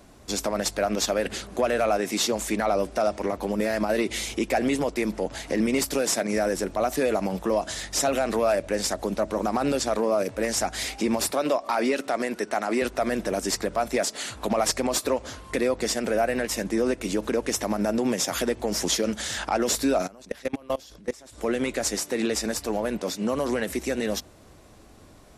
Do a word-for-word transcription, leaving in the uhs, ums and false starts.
Estaban esperando saber cuál era la decisión final adoptada por la Comunidad de Madrid y que al mismo tiempo el ministro de Sanidad desde el Palacio de la Moncloa salga en rueda de prensa, contraprogramando esa rueda de prensa y mostrando abiertamente, tan abiertamente las discrepancias como las que mostró, creo que es enredar en el sentido de que yo creo que está mandando un mensaje de confusión a los ciudadanos. Dejémonos de esas polémicas estériles en estos momentos, no nos benefician ni nos